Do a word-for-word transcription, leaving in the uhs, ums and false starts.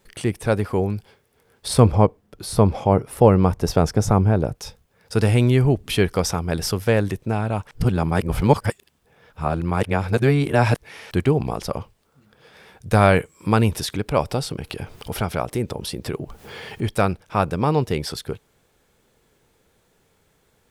tradition som har, som har format det svenska samhället. Så det hänger ihop, kyrka och samhälle, så väldigt nära. Dom alltså. Där man inte skulle prata så mycket. Och framförallt inte om sin tro. Utan hade man någonting så skulle